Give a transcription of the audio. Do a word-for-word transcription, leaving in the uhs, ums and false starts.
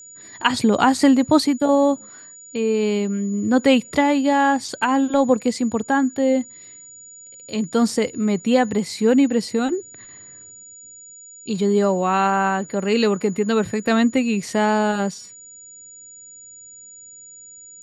Hazlo, haz el depósito, eh, no te distraigas, hazlo porque es importante. Entonces metía presión y presión y yo digo, guau, qué horrible, porque entiendo perfectamente que quizás...